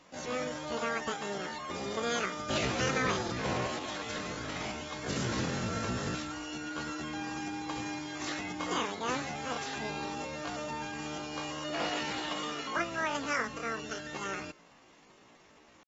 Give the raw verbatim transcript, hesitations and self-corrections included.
One more to health and I'll max it out.